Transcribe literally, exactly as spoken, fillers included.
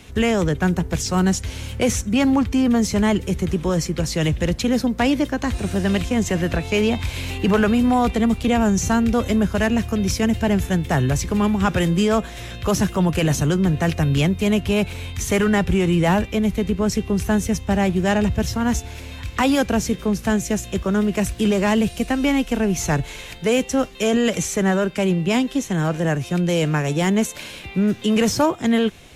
empleo de tantas personas. Es bien multidimensional este tipo de situaciones, pero Chile es un país de catástrofes, de emergencias, de tragedia, y por lo mismo tenemos que ir avanzando en mejorar las condiciones para enfrentarlo, así como hemos aprendido cosas como que la salud mental también tiene que ser una prioridad en este tipo de circunstancias para ayudar a las personas. Hay otras circunstancias económicas y legales que también hay que revisar. De hecho, el senador Karim Bianchi, senador de la región de Magallanes, ingresó en el